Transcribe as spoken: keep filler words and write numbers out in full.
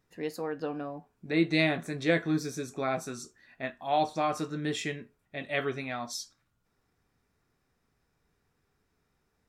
Three of Swords, oh no. They dance, and Jack loses his glasses, and all thoughts of the mission and everything else.